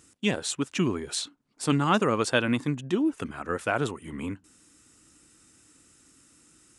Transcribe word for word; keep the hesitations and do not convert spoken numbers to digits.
Yes, with Julius. So neither of us had anything to do with the matter, if that is what you mean.